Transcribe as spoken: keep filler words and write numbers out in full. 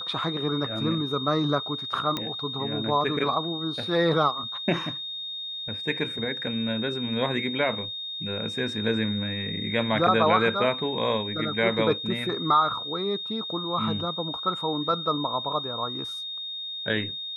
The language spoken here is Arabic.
حاجة غير انك تلم يعني زمايلك وتتخانقوا وتضربوا يعني بعض افتكر وتلعبوا في الشارع. افتكر في العيد كان لازم ان الواحد يجيب لعبة. ده اساسي، لازم يجمع كده لعبة العيدية واحدة. بتاعته، اه، ده انا ويجيب كنت لعبة او بتفق اتنين. مع اخواتي كل واحد امم. لعبة مختلفة ونبدل مع بعض يا ريس. ايوه.